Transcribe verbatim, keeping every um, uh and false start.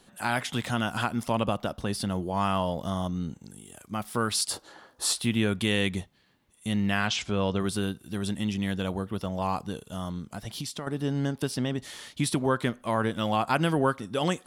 I actually kind of hadn't thought about that place in a while. Um, my first studio gig in Nashville, there was a there was an engineer that I worked with a lot. That um, I think he started in Memphis, and maybe he used to work in art in a lot. I've never worked. The only